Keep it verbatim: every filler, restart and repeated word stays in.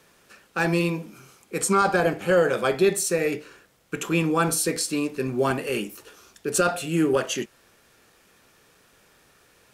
I mean, it's not that imperative. I did say between one sixteenth and one eighth. It's up to you what you